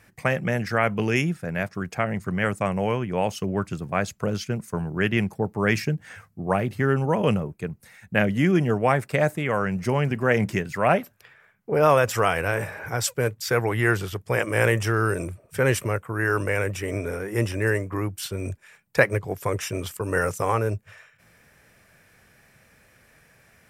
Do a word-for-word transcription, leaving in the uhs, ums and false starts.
plant manager, I believe, and after retiring from Marathon Oil, you also worked as a vice president for Meridian Corporation right here in Roanoke. And now you and your wife, Kathy, are enjoying the grandkids, right? Well, that's right. I, I spent several years as a plant manager and finished my career managing uh, engineering groups and technical functions for Marathon. And